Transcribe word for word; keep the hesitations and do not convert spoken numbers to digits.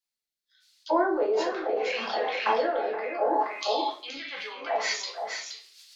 Four ways of life are hierarchical, individualist,